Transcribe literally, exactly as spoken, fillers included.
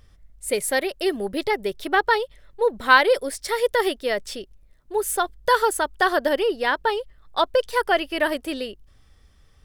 ଶେଷରେ ଏ ମୁଭିଟା ଦେଖିବା ପାଇଁ ମୁଁ ଭାରି ଉତ୍ସାହିତ ହେଇକି ଅଛି! ମୁଁ ସପ୍ତାହ ସପ୍ତାହ ଧରି ୟା ପାଇଁ ଅପେକ୍ଷା କରିକି ରହିଥିଲି ।